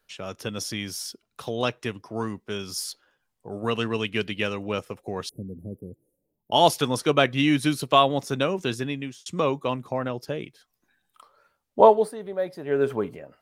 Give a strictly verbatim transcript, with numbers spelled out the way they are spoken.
Uh, Tennessee's collective group is really, really good together with, of course, Hendon Hooker. Austin, let's go back to you. Zuzafal wants to know if there's any new smoke on Carnell Tate. Well, we'll see if he makes it here this weekend.